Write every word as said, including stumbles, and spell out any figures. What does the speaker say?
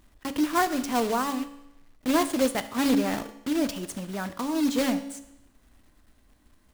I can hardly tell why, unless it is that Armadale irritates me beyond all endurance.